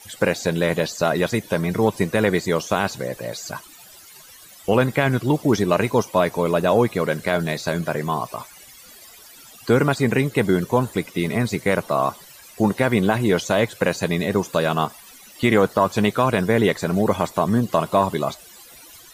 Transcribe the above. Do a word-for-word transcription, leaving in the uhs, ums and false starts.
Expressen-lehdessä ja sittemmin Ruotsin televisiossa S V T:ssä. Olen käynyt lukuisilla rikospaikoilla ja oikeudenkäynneissä ympäri maata. Törmäsin Rinkebyn konfliktiin ensi kertaa, kun kävin lähiössä Expressenin edustajana kirjoittaakseni kahden veljeksen murhasta Myntan kahvilasta.